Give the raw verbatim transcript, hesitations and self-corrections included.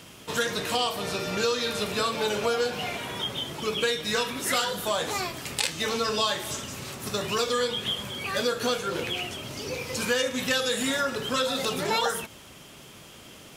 Drape the coffins of millions of young men and women who have made the ultimate sacrifice and given their life for their brethren and their countrymen. Today we gather here in the presence of the glory